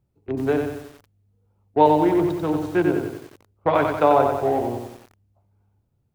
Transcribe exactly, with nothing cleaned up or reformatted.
In this, while we were still sinners, Christ died for us.